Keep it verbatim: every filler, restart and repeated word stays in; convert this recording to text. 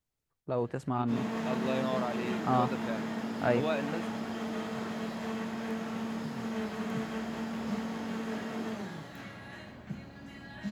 لو تسمع عنه. الله ينور عليك، هو اه. ده فعلا. ايوه. هو الناس.